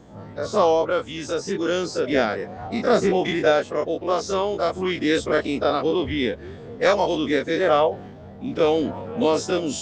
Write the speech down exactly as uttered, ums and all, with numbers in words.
Essa obra visa a segurança viária e trazer mobilidade para a população, dar fluidez para quem está na rodovia. É uma rodovia federal, então nós estamos